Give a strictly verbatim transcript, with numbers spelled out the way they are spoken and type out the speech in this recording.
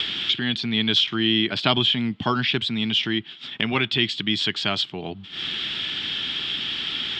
experience in the industry, establishing partnerships in the industry, and what it takes to be successful.